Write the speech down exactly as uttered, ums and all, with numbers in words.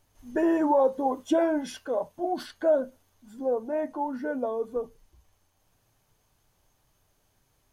"Była to ciężka puszka z lanego żelaza."